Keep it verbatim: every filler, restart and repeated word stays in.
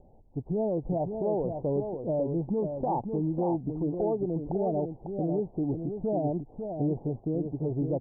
The piano is half slower, so it's, uh, there's no stop when you go between organ and piano in an instant, which you can in this instrument because we've got